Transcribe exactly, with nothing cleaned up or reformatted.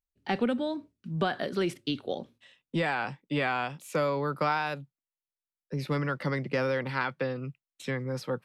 equitable, but at least equal. Yeah, yeah. So we're glad these women are coming together and have been doing this work